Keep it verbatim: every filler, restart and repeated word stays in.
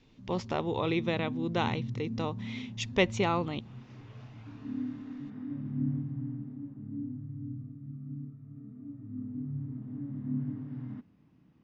postavu Olivera Wooda aj v tejto špeciálnej.